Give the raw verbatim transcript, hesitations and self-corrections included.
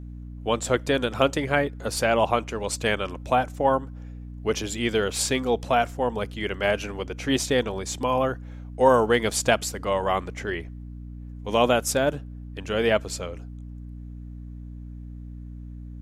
Once hooked in at hunting height, a saddle hunter will stand on a platform, which is either a single platform like you'd imagine with a tree stand, only smaller, or a ring of steps that go around the tree. With all that said, enjoy the episode.